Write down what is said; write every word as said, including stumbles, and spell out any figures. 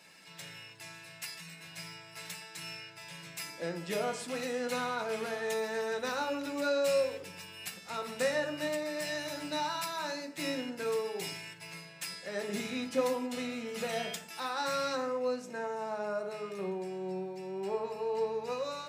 And just when I ran out of the road, I met a man I didn't know, and he told me that I was not alone.